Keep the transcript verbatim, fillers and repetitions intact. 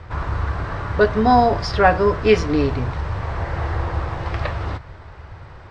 but more struggle is needed.